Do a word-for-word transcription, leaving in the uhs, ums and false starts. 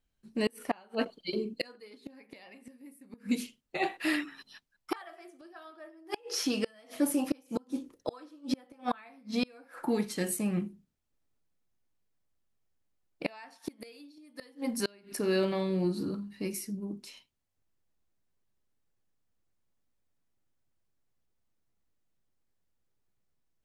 Nesse caso aqui, eu deixo hackearem seu Facebook. Cara, Facebook é uma coisa muito antiga, né? Tipo assim, Facebook hoje em dia tem um ar de Orkut, assim. Eu acho que desde dois mil e dezoito eu não uso Facebook.